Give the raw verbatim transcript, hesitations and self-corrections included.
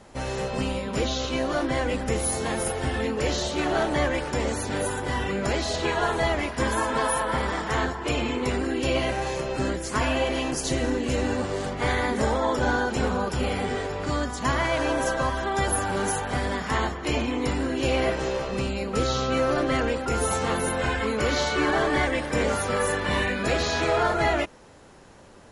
We wish you a Merry Christmas. We wish you a Merry Christmas. We wish you a Merry Christmas and a Happy New Year. Good tidings to you and all of your kin. Good tidings for Christmas and a Happy New Year. We wish you a Merry Christmas. We wish you a Merry Christmas. We wish you a Merry